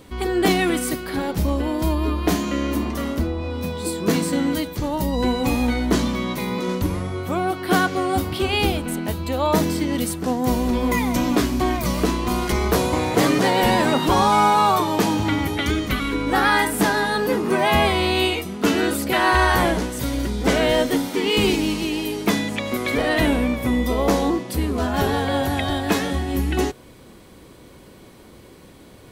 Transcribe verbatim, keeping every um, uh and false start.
And there is a couple just recently formed for a couple of kids, adult to this point. And their home lies under gray blue skies, where the fields turn from gold to ice.